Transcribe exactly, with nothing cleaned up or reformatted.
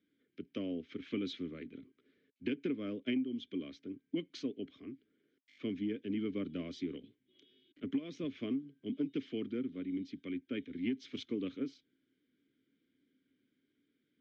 betaal vir vullisverwydering. Dit terwyl eiendomsbelasting ook sal opgaan vanweë 'n nuwe waardasierol. In plaas daarvan om in te vorder wat die munisipaliteit reeds verskuldig is,